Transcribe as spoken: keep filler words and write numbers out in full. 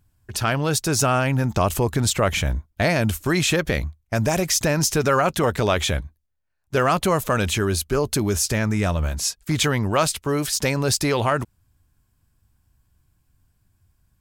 Timeless design and thoughtful construction, and free shipping, and that extends to their outdoor collection. Their outdoor furniture is built to withstand the elements, featuring rust-proof stainless steel hardware.